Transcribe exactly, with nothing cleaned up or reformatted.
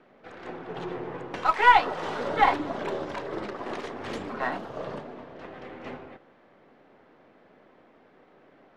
Okay, set. Okay.